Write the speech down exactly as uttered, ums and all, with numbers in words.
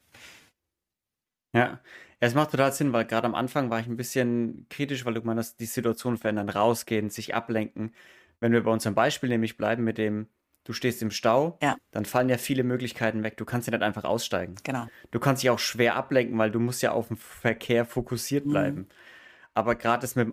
Ja. Ja, es macht total Sinn, weil gerade am Anfang war ich ein bisschen kritisch, weil du gemeint hast, die Situation verändern, rausgehen, sich ablenken. Wenn wir bei unserem Beispiel nämlich bleiben mit dem, du stehst im Stau, Ja, dann fallen ja viele Möglichkeiten weg. Du kannst ja nicht einfach aussteigen. genau. Du kannst dich auch schwer ablenken, weil du musst ja auf den Verkehr fokussiert Mhm. bleiben. Aber gerade das mit dem